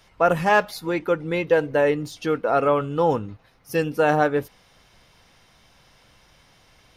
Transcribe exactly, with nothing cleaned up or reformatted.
Perhaps we could meet at the institute around noon, since I have a